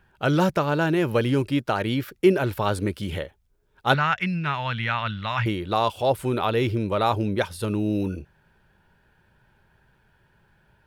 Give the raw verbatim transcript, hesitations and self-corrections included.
اللہ تعالیٰ نے ولیوں کی تعریف ان الفاظ میں کی ہے، اَلَا اِنَّ أَوْلِيَاءَ اللہِ لَا خَوْفٌ عَلَيْهِمْ وَلَا هُمْ يَحْزَنُونَ۔